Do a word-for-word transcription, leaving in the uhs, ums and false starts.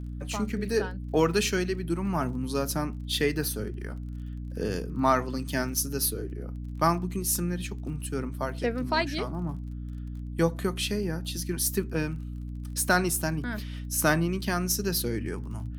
Çünkü bir de orada şöyle bir durum var. Bunu zaten şey de söylüyor. Ee, Marvel'ın kendisi de söylüyor. Ben bugün isimleri çok unutuyorum, fark Kevin ettim Feige? Şu an ama. Yok yok şey ya çizgi Steve, e, Stanley Stanley. Stanley'nin kendisi de söylüyor bunu.